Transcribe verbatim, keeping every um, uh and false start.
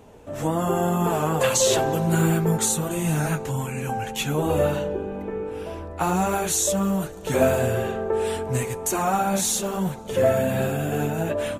다시 한번 나의 목소리에 볼륨을 키워 알 수 있게 내게 닿을 수 있게